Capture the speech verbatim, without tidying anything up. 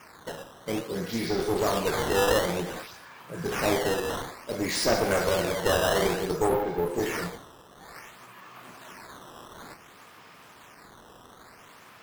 when Jesus was on the shore and the disciples, at least seven of them, had gone out into the boat to go fishing.